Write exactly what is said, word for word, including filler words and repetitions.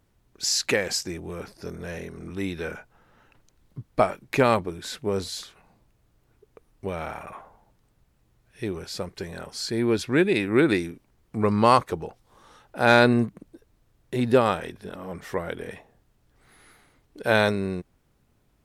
scarcely worth the name leader. But Garbus was, well, he was something else. He was really, really remarkable. And he died on Friday. And